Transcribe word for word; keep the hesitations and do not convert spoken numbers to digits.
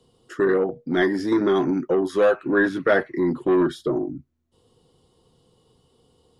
Trail, Magazine Mountain, Ozark, Razorback, and Cornerstone.